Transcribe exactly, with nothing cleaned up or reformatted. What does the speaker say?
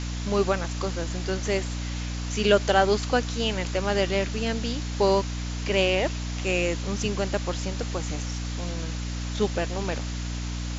muy buenas cosas. Entonces, si lo traduzco aquí en el tema del Airbnb, puedo creer que un cincuenta por ciento pues es un súper número.